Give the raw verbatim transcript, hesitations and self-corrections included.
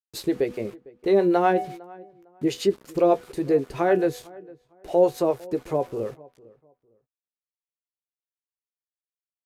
sleep again. Day and night, the ship throbbed to the tireless pulse of the propeller.